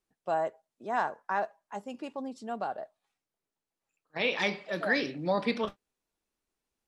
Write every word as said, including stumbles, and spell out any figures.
but yeah, I, I think people need to know about it. Right. I agree. More people